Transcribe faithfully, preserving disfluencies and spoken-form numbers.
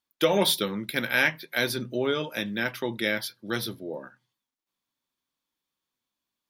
Dolostone can act as an oil and natural gas reservoir.